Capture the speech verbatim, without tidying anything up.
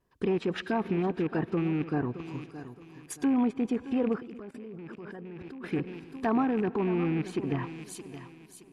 пряча в шкаф мятую картонную коробку. Стоимость этих первых и последних выходных туфель Тамара запомнила навсегда.